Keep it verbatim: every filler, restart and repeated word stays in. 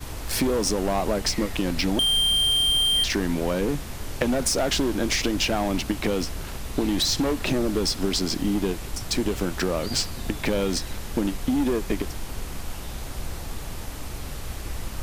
feels a lot like smoking a joint extreme way. And that's actually an interesting challenge, because when you smoke cannabis versus eat it, it's two different drugs. Because when you eat it, it gets